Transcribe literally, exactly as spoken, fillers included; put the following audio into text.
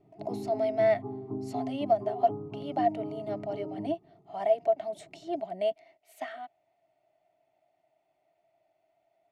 को समयमा सधैँभन्दा अर्कै बाटो लिन पर्यो भने हराइपठाउँछु कि भन्ने सा